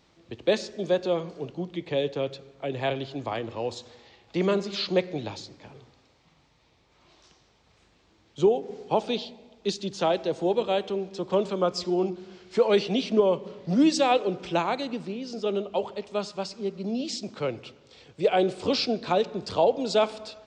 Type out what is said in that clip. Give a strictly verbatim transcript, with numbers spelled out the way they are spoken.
Mit bestem Wetter und gut gekeltert einen herrlichen Wein raus, den man sich schmecken lassen kann. So, hoffe ich, ist die Zeit der Vorbereitung zur Konfirmation für euch nicht nur Mühsal und Plage gewesen, sondern auch etwas, was ihr genießen könnt. Wie einen frischen, kalten Traubensaft,